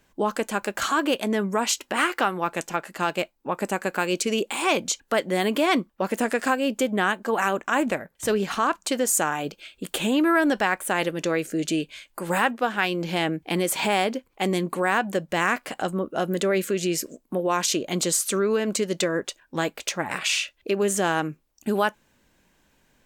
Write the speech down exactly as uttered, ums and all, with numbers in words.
Wakataka Kage and then rushed back on Wakataka Kage, Wakataka Kage to the edge. But then again, Wakataka Kage did not go out either. So he hopped to the side. He came around the backside of Midori Fuji, grabbed behind him and his head, and then grabbed the back of, of Midori Fuji's mawashi and just threw him to the dirt like trash. It was, um, what?